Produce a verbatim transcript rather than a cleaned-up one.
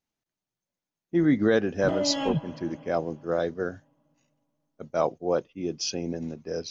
He regretted having spoken to the cattle driver about what he had seen in the desert.